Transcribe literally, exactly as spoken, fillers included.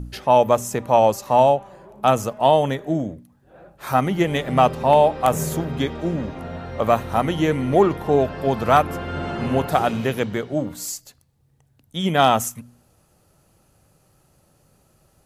ها و سپاس ها از آن او، همه نعمت ها از سوی او و همه ملک و قدرت متعلق به اوست. این است